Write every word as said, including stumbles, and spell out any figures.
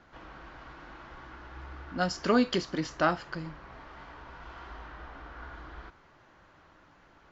настройки с приставкой